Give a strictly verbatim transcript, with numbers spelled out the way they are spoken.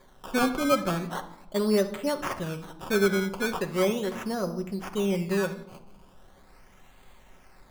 camping events, and we have camp stoves so that in case of rain or snow we can stay indoors.